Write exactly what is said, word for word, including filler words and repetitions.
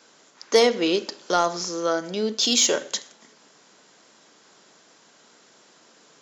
David loves the new T-shirt.